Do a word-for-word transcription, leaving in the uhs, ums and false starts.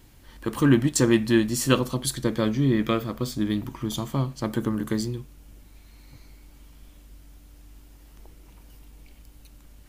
Puis après, le but, ça va être de, d'essayer de rattraper ce que tu as perdu, et bref, après, ça devient une boucle sans fin. C'est un peu comme le casino.